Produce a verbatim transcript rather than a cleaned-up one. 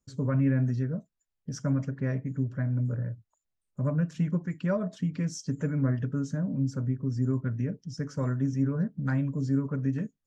इसको वन ही रहने दीजिएगा, इसका मतलब क्या है कि टू प्राइम नंबर है। अब हमने थ्री को पिक किया और थ्री के जितने भी मल्टीपल्स हैं उन सभी को जीरो कर दिया, तो सिक्स ऑलरेडी जीरो है, नाइन को जीरो कर दीजिए,